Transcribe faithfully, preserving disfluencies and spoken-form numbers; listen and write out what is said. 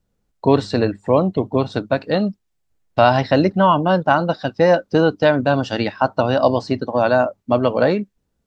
كورس للفرونت وكورس الباك اند. فهيخليك نوعا ما انت عندك خلفيه تقدر تعمل بيها مشاريع، حتى وهي اه بسيطه تاخد عليها مبلغ قليل،